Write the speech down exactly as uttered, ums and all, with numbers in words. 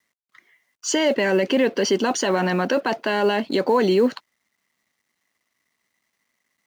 Seepeale kirjutasid lapsevanemad õpetajale ja kooli juht